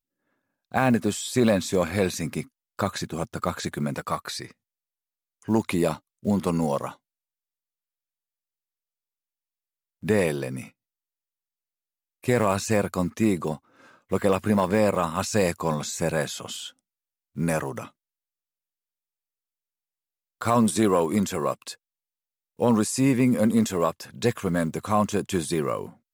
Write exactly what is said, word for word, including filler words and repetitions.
Äänitys Silensio Helsinki kaksituhattakaksikymmentäkaksi. Lukija Unto Nuora. Deelleni. Quiero hacer contigo lo que la primavera hace con los cerezos. Neruda. Count zero interrupt. On receiving an interrupt, decrement the counter to zero.